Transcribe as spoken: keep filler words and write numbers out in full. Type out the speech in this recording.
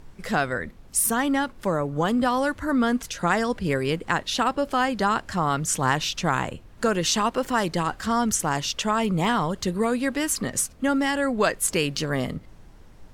Covered. Sign up for a one dollar per month trial period at shopify.com slash try. Go to shopify.com slash try now to grow your business, no matter what stage you're in.